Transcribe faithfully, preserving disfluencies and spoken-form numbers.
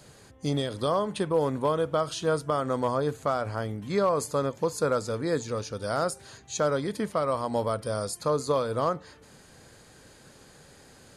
این اقدام که به عنوان بخشی از برنامه‌های فرهنگی آستان قدس رضوی اجرا شده است، شرایطی فراهم آورده است تا زائران